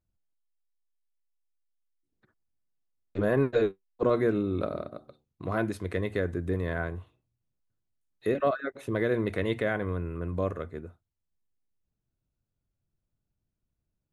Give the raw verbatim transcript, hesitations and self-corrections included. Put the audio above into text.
بما ان راجل آه، مهندس ميكانيكا قد الدنيا يعني. ايه رأيك في مجال الميكانيكا يعني من من بره كده؟